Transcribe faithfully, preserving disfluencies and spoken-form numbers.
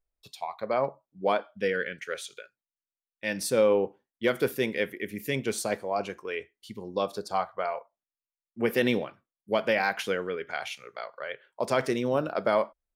to talk about what they are interested in. And so you have to think, if, if you think just psychologically, people love to talk about with anyone what they actually are really passionate about, right? I'll talk to anyone about